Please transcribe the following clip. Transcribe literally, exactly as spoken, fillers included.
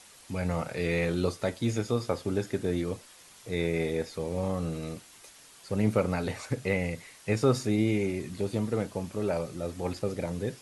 Bueno, eh, los taquis, esos azules que te digo, eh, son, son infernales. Eh, eso sí, yo siempre me compro la- las bolsas grandes